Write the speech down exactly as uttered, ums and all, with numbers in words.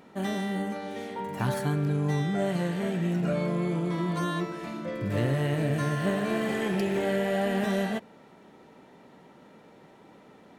תחנונינו נהיה